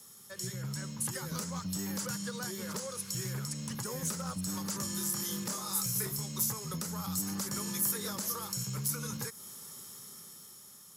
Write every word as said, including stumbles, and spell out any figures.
Don't stop, my brothers be wise. Stay focused on the prize. Can only say I'm trying until the day.